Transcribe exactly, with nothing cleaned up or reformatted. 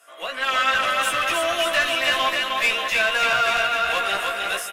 ونعم سجودا لرب الجلال.